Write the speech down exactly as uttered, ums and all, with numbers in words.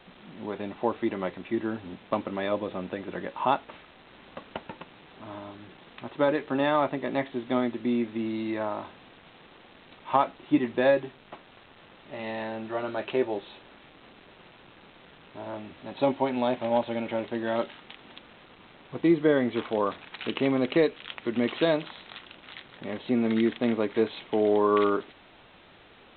within four feet of my computer and bumping my elbows on things that get hot. Um, that's about it for now. I think that next is going to be the uh, hot heated bed and running my cables. Um, at some point in life, I'm also going to try to figure out what these bearings are for. If they came in the kit, it would make sense. And I've seen them use things like this for